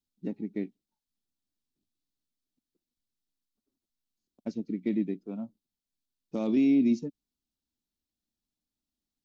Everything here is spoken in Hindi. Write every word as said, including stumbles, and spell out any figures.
या क्रिकेट? अच्छा, क्रिकेट ही देखते हो ना? तो अभी रिसेंट